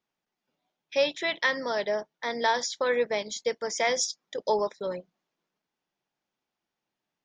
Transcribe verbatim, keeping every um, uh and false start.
Hatred and murder and lust for revenge they possessed to overflowing.